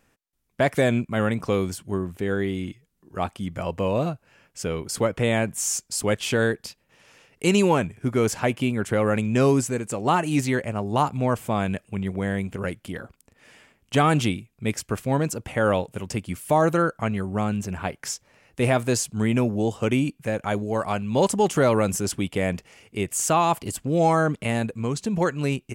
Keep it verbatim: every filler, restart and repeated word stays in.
Back then, my running clothes were very Rocky Balboa. So sweatpants, sweatshirt. Anyone who goes hiking or trail running knows that it's a lot easier and a lot more fun when you're wearing the right gear. Janji makes performance apparel that'll take you farther on your runs and hikes. They have this merino wool hoodie that I wore on multiple trail runs this weekend. It's soft, it's warm, and most importantly,